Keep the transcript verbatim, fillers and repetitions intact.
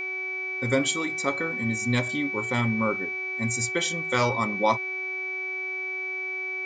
Eventually, Tucker and his nephew were found murdered, and suspicion fell on Watson.